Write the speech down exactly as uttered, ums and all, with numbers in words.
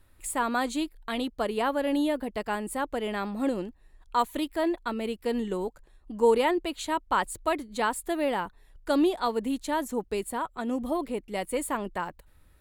सामाजिक आणि पर्यावरणीय घटकांचा परिणाम म्हणून, आफ्रिकन अमेरिकन लोक गोऱ्यांपेक्षा पाचपट जास्त वेळा कमी अवधीच्या झोपेचा अनुभव घेतल्याचे सांगतात.